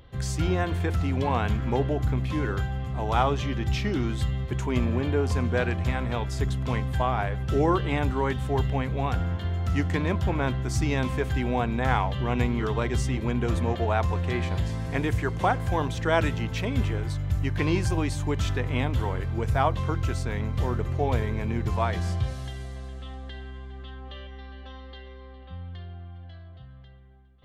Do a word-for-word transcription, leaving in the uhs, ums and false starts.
C N fifty-one mobile computer allows you to choose between Windows Embedded Handheld six point five or Android four point one. You can implement the C N fifty-one now running your legacy Windows mobile applications. And if your platform strategy changes, you can easily switch to Android without purchasing or deploying a new device.